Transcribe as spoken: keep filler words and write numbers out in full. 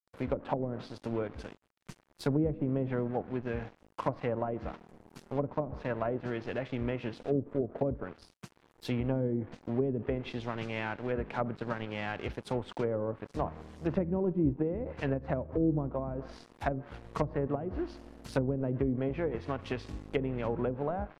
we've got tolerances to work to. So we actually measure what with a crosshair laser. And what a crosshair laser is, it actually measures all four quadrants. So you know where the bench is running out, where the cupboards are running out, if it's all square or if it's not. The technology is there, and that's how all my guys have crosshair lasers. So when they do measure, it's not just getting the old level out,